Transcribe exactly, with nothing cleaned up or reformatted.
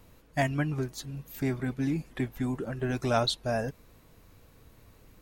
Edmund Wilson favourably reviewed "Under a Glass Bell".